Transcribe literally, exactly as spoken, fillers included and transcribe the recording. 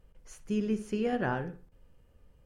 stiliserar